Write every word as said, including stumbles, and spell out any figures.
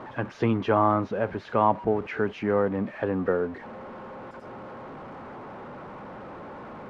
at Saint John's Episcopal Churchyard in Edinburgh.